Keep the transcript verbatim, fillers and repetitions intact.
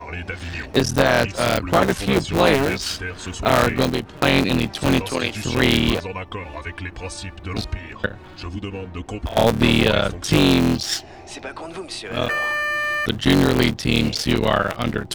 is that uh, quite a few players are going to be playing in the twenty twenty-three. All the uh, teams, uh, the junior league teams who are under